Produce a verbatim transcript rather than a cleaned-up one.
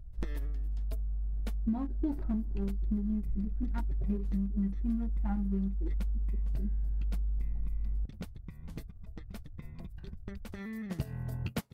Multiple consoles can be used for different applications in a single sound ring-filtering system.